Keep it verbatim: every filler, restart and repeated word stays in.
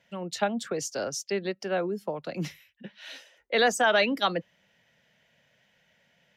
nogle tongue twisters. Det er lidt det, der er udfordringen. Ellers så er der ingen grammatik.